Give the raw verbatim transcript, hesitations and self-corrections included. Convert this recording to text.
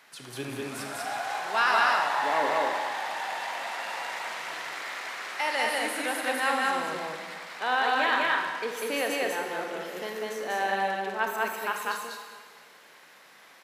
zu gewinnen sind. Wow. Wow. wow. Alice, siehst du das genauso? Uh, ja. ja, ich, ich sehe das genauso. Ich finde, äh, du hast was krass